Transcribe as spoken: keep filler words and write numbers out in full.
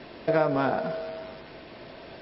agama